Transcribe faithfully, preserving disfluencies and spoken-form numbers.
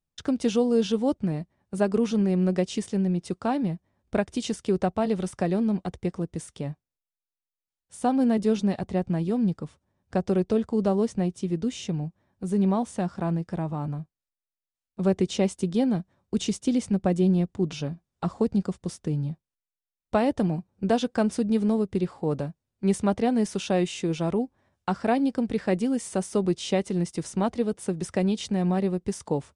Слишком тяжелые животные, загруженные многочисленными тюками, практически утопали в раскаленном от пекла песке. Самый надежный отряд наемников, который только удалось найти ведущему, занимался охраной каравана. В этой части Гена участились нападения пуджи, охотников пустыни. Поэтому, даже к концу дневного перехода, несмотря на иссушающую жару, охранникам приходилось с особой тщательностью всматриваться в бесконечное марево песков,